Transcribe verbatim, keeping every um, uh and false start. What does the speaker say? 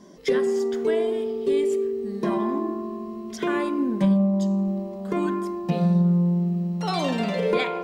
just where his long-time mate could be. Oh, yes!